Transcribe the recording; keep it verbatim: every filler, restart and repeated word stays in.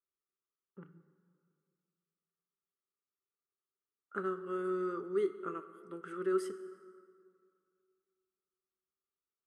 Mmh. Alors, heu, oui, alors donc je voulais aussi